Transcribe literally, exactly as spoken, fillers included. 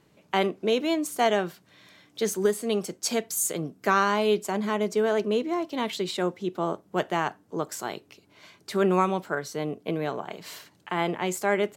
And maybe instead of just listening to tips and guides on how to do it, like maybe I can actually show people what that looks like to a normal person in real life. And I started